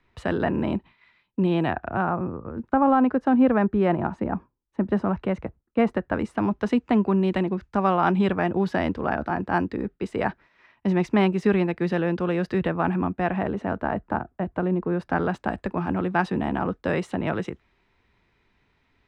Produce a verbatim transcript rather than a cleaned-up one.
lapselle, niin, niin äh, tavallaan niin kuin, että se on hirveän pieni asia. Sen pitäisi olla keske, kestettävissä, mutta sitten kun niitä niin kuin, tavallaan hirveän usein tulee jotain tämän tyyppisiä. Esimerkiksi meidänkin syrjintäkyselyyn tuli just yhden vanhemman perheelliseltä, että, että oli niin kuin just tällaista, että kun hän oli väsyneenä ollut töissä, niin oli sitten